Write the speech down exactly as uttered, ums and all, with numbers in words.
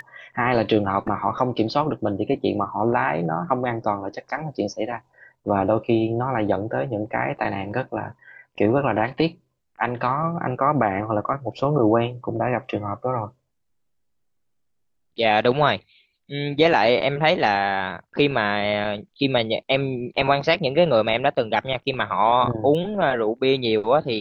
Hai là trường hợp mà họ không kiểm soát được mình thì cái chuyện mà họ lái nó không an toàn là chắc chắn là chuyện xảy ra, và đôi khi nó lại dẫn tới những cái tai nạn rất là kiểu rất là đáng tiếc. Anh có anh có bạn hoặc là có một số người quen cũng đã gặp trường hợp đó rồi. Dạ đúng rồi. Ừ, với lại em thấy là khi mà khi mà nya- em em quan sát những cái người mà em đã từng gặp nha, khi mà họ Ừ. uống ờ, rượu bia nhiều quá thì